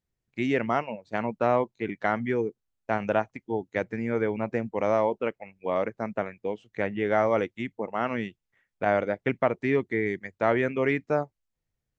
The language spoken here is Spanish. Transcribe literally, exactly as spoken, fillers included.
Y hermano, se ha notado que el cambio tan drástico que ha tenido de una temporada a otra con jugadores tan talentosos que han llegado al equipo, hermano. Y la verdad es que el partido que me estaba viendo ahorita